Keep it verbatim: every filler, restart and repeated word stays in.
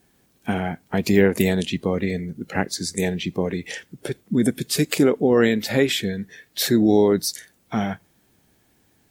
uh, idea of the energy body and the practice of the energy body, but with a particular orientation towards uh,